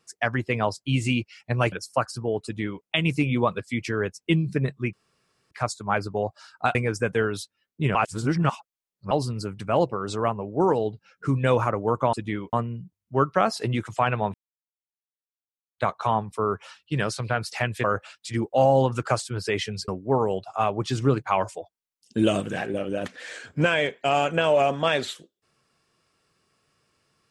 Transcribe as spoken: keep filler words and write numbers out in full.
everything else easy, and like it's flexible to do anything you want in the future. It's infinitely customizable. I think is that there's, you know, there's no thousands of developers around the world who know how to work on to do on WordPress, and you can find them on dot com for, you know, sometimes ten fifty to do all of the customizations in the world, uh, which is really powerful. Love that. Love that. Now, uh, now, uh, Miles,